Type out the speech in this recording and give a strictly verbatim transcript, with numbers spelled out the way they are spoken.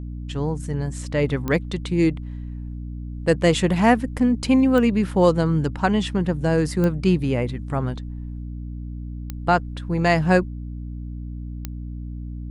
individuals in a state of rectitude, that they should have continually before them the punishment of those who have deviated from it. But we may hope